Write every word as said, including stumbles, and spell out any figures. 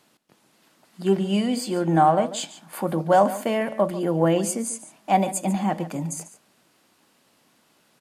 You'll use your knowledge for the welfare of the oasis and its inhabitants.